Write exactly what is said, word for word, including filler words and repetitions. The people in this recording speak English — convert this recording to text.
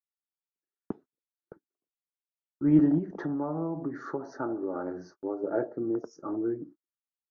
We leave tomorrow before sunrise, was the alchemist's angry